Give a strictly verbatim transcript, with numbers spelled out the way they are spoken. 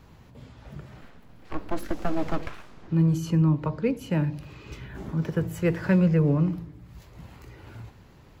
После того, как нанесено покрытие, вот этот цвет хамелеон,